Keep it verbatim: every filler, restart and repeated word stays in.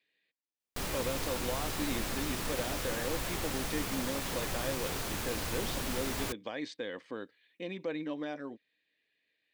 Oh, that's a lot that you that you put out there. I hope people were taking notes like I was because there's some really good advice there for anybody, no matter